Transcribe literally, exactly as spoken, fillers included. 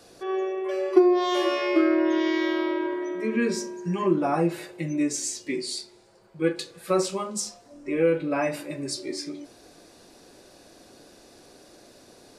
There is no life in this space, but first once there are life in this space.